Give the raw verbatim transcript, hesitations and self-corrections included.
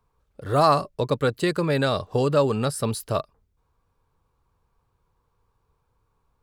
రా ఒక ప్రత్యేకమైన హోదా ఉన్న సంస్థ.